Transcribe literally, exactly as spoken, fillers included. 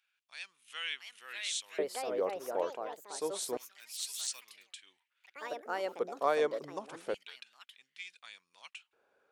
I am very, very sorry. Very sorry to fart so soon and so suddenly too. I am, I am but I am not offended. Indeed, I am not.